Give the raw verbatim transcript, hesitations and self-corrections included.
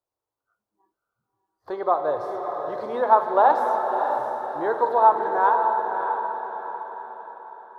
Think about this. You can either have less, miracles will happen in that,